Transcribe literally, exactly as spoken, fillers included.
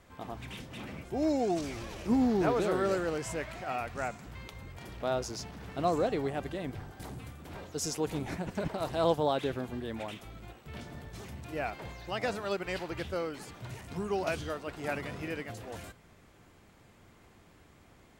Uh-huh. Ooh. Ooh! That was a really, really sick uh, grab. Biases. And already we have a game. This is looking a hell of a lot different from game one. Yeah. Blank hasn't really been able to get those brutal edge guards like he had against, he did against Wolf.